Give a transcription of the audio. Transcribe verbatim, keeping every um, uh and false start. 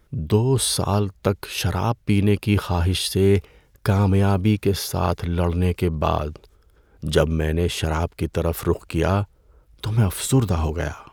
دو سال تک شراب پینے کی خواہش سے کامیابی کے ساتھ لڑنے کے بعد جب میں نے شراب کی طرف رخ کیا تو میں افسردہ ہو گیا۔